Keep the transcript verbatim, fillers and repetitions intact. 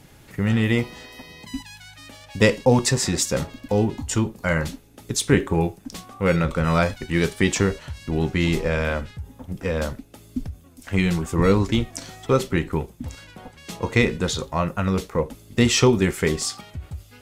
community. The O T system, O to earn. It's pretty cool. We're not gonna lie. If you get featured, you will be uh, uh, even with royalty. So that's pretty cool. Okay, there's an, another pro. They show their face.